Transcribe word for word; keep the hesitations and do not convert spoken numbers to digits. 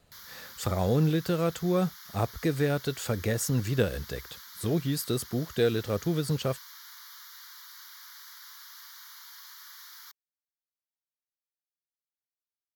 Frauenliteratur, abgewertet, vergessen, wiederentdeckt. So hieß das Buch der Literaturwissenschaft